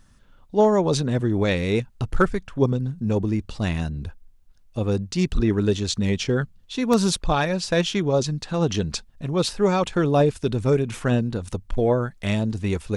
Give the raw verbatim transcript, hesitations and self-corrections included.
Laura was in every way a perfect woman nobly planned. Of a deeply religious nature, she was as pious as she was intelligent, and was throughout her life the devoted friend of the poor and the afflicted.